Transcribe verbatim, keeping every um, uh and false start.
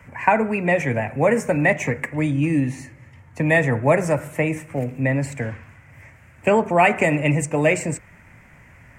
How do we measure that? What is the metric we use to measure what is a faithful minister? Philip Ryken in his Galatians